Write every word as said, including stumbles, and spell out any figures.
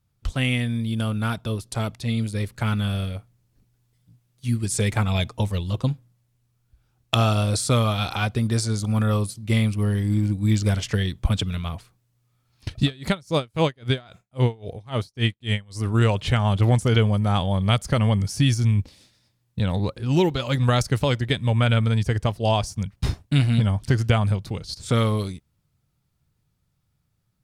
playing, you know, not those top teams, they've kind of, you would say, kind of like overlook them. Uh, so I, I think this is one of those games where we, we just got to straight punch them in the mouth. Yeah, you kind of felt like the Ohio State game was the real challenge. And once they didn't win that one, that's kind of when the season, you know, a little bit like Nebraska, felt like they're getting momentum, and then you take a tough loss, and then, mm-hmm. you know, takes a downhill twist. So